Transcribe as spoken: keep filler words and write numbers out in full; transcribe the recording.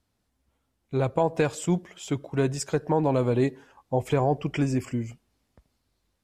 La Panthère souple se coula discrètement dans la vallée, en flairant toutes les effluves.